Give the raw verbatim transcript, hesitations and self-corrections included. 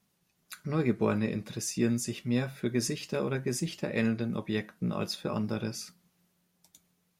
Neugeborene interessieren sich mehr für Gesichter oder Gesichter ähnelnden Objekten als für anderes.